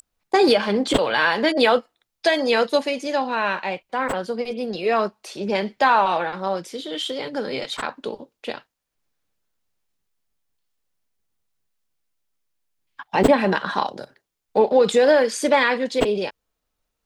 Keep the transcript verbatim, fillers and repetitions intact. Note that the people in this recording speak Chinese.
但也很久啦。那你要，但你要坐飞机的话，哎，当然了，坐飞机你又要提前到，然后其实时间可能也差不多这样。环境还蛮好的。我我觉得西班牙就这一点。